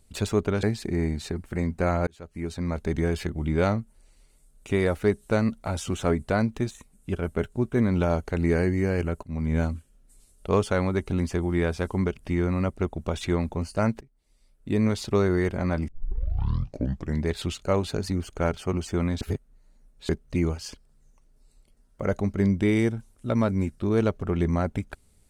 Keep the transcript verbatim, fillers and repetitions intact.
Muchas otras eh, se enfrenta a desafíos en materia de seguridad que afectan a sus habitantes y repercuten en la calidad de vida de la comunidad. Todos sabemos de que la inseguridad se ha convertido en una preocupación constante y es nuestro deber analizar, comprender sus causas y buscar soluciones efectivas. Para comprender la magnitud de la problemática